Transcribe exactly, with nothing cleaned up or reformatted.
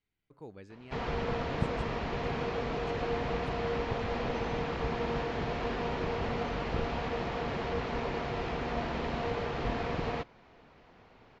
rokov väzenia.